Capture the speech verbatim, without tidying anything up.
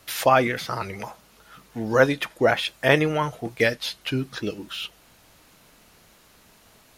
fierce animal, ready to crush anyone who gets too close.